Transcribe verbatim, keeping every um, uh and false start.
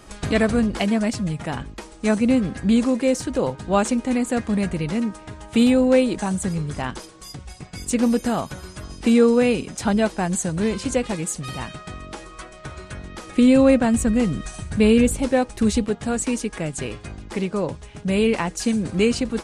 여러분 안녕하십니까? 여기는 미국의 수도 워싱턴에서 보내드리는 브이오에이 방송입니다. 지금부터 브이오에이 저녁 방송을 시작하겠습니다. 브이오에이 방송은 매일 새벽 두 시부터 세 시까지 그리고 매일 아침 네 시부터